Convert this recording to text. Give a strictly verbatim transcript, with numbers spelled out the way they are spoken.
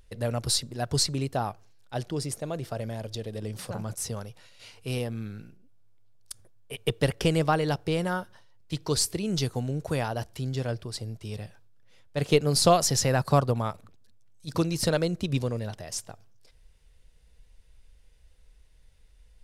e dai una possi- la possibilità al tuo sistema di far emergere delle informazioni. E, e, e perché ne vale la pena ti costringe comunque ad attingere al tuo sentire. Perché non so se sei d'accordo, ma i condizionamenti vivono nella testa.